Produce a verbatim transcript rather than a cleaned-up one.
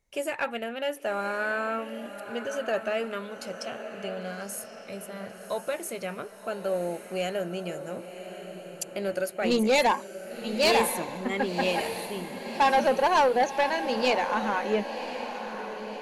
Que esa apenas me la estaba mm, viendo, se trata de una muchacha, de unas, esa, au pair se llama, cuando cuidan a los niños, ¿no? En otros países. Niñera, niñera. Eso, una niñera, sí. Para nosotros a duras penas niñera, ajá. Y